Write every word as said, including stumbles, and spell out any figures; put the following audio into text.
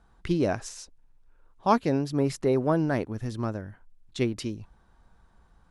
P S Hawkins may stay one night with his mother, J T